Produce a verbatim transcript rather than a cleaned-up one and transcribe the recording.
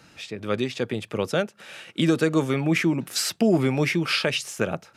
dwadzieścia pięć procent i do tego wymusił, współwymusił sześć strat.